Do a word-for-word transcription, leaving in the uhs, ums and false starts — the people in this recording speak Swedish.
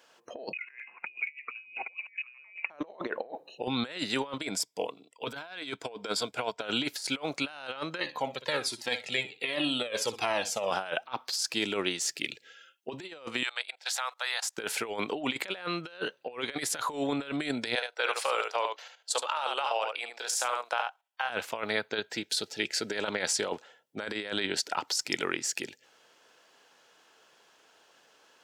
podd. Och, och mig, Johan Winsborn. Och det här är ju podden som pratar livslångt lärande, kompetensutveckling eller som Per sa här, upskill och reskill. Och det gör vi ju med intressanta gäster från olika länder, organisationer, myndigheter och företag som alla har intressanta erfarenheter, tips och tricks att dela med sig av när det gäller just upskill och reskill.